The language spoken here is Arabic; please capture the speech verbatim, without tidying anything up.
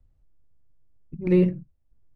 ليه؟